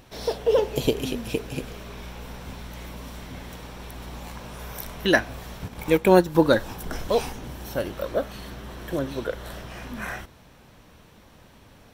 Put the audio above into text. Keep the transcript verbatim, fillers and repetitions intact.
ಇಲ್ಲ you have too much booger. Oh sorry baba, too much booger.